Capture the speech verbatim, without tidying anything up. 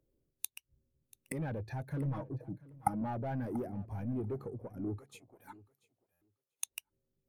Ina da takalma uku, amma ba na iya amfani da duka uku a lokaci guda.